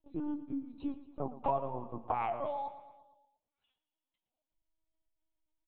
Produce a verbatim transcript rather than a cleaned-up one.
It's just the bottom of the barrel.